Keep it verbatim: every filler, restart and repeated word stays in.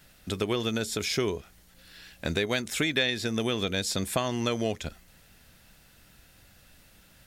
to the wilderness of Shur. And they went three days in the wilderness and found no water.